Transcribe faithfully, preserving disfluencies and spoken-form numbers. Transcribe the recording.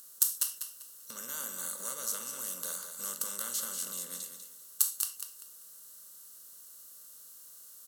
munana wabazamu mwenda notunga nshanju n'ibiri.